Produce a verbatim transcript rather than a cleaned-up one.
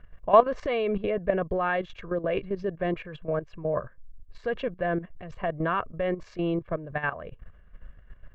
All the same, he had been obliged to relate his adventures once more, such of them as had not been seen from the valley.